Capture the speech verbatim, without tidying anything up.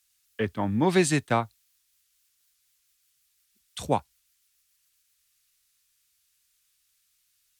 est en mauvais état. trois.